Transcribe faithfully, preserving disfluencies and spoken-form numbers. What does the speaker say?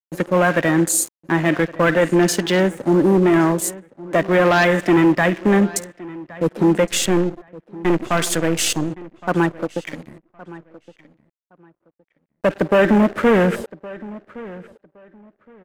physical evidence. I had recorded messages and emails that realized an indictment, a conviction, and incarceration of my perpetrator. But the burden of proof